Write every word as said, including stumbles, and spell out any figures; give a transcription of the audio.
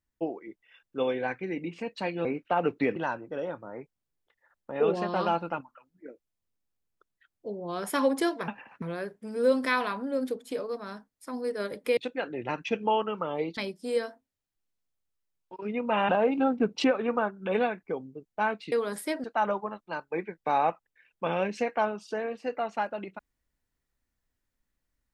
Hội, rồi là cái gì đi xét tranh ấy, tao được tuyển đi làm những cái đấy hả mày? Mày ơi sếp tao Ủa, giao cho tao một đống việc. ủa sao hôm trước bảo bảo là lương cao lắm, lương chục triệu cơ mà. Xong bây giờ lại kêu Chấp nhận để làm chuyên môn thôi mày. này kia, Ừ, nhưng mà đấy lương chục triệu nhưng mà đấy là kiểu tao chỉ, kêu là sếp chứ tao đâu có được làm mấy việc vặt. Mà ơi sếp tao sếp, sếp tao sai tao đi